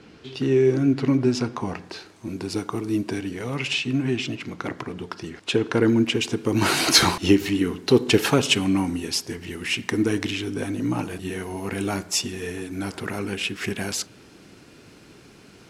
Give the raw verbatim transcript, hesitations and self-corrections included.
E într-un dezacord, un dezacord interior și nu ești nici măcar productiv. Cel care muncește pământul e viu, tot ce face un om este viu și când ai grijă de animale e o relație naturală și firească.